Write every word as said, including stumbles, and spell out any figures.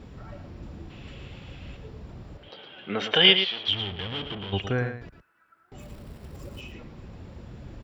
Настоящий. Давай поболтаем.